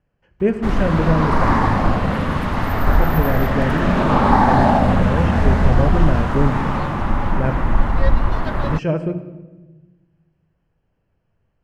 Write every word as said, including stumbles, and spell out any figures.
بفروشن بدن بفروشن پدرگری اعتماد مردم و شاید